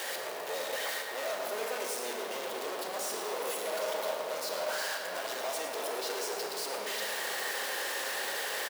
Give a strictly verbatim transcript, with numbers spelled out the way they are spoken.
これがですね、驚きますよ、映画化とかもね、そのななじゅっパーセントを超えしたですね、ちょっとすごい